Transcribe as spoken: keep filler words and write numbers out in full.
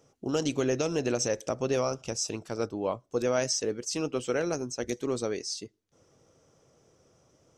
Una di quelle donne della setta poteva anche essere in casa tua, poteva essere persino tua sorella senza che tu lo sapessi.